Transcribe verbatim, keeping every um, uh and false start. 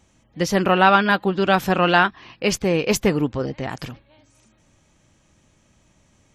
desenrolaban na cultura ferrolá este, este grupo de teatro.